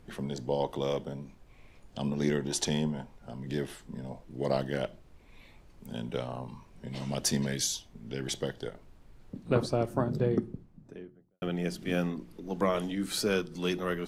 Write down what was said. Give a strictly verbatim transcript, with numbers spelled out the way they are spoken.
from this ball club, and I'm the leader of this team, and I'm gonna give, you know, what I got. And, um, you know, my teammates, they respect that. Left side front, Dave. Dave McMenamin, E S P N. LeBron, you've said late in the regular